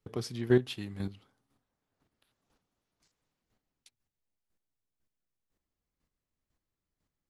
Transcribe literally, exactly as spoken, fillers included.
É pra se divertir mesmo.